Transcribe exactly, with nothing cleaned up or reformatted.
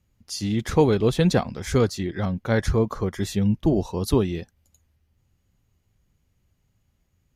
即车尾螺旋桨的设计让该车可执行渡河作业。